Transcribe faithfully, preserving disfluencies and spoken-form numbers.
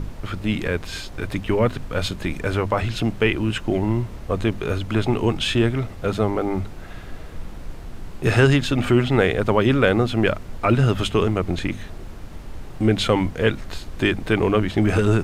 fordi at, at det gjorde det, altså det altså var bare helt som bagud i skolen, og det altså bliver sådan en ond cirkel. Altså man, jeg havde hele tiden følelsen af, at der var et eller andet, som jeg aldrig havde forstået i matematik, men som alt den, den undervisning vi havde